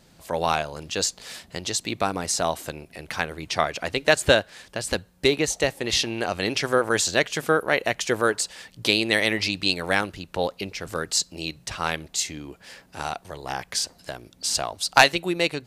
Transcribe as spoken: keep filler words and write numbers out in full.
for a while and just and just be by myself and, and kind of recharge. I think that's the that's the biggest definition of an introvert versus an extrovert, right? Extroverts gain their energy being around people. Introverts need time to uh, relax themselves. I think we make a